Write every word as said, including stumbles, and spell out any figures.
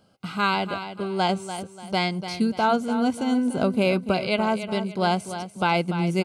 had less than two thousand listens, okay, but it has been blessed by the music